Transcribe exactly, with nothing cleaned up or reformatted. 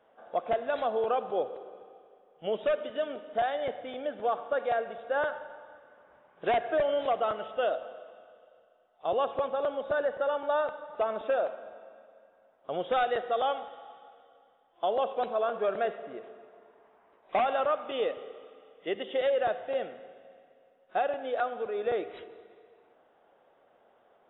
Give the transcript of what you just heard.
Və kəlləməhu Rabbuh. Musa bizim təyin etdiyimiz vaxta gəldikdə Rəbbi onunla danışdı. Allah Subhanahu taala Musa aleyhissalamla danışır. Musa aleyhissalam Allah Subhanahu taalanı görmək istəyir. Qalə Rabbi, dedi ki, ey Rəbbim, ərini ənzur ileyk.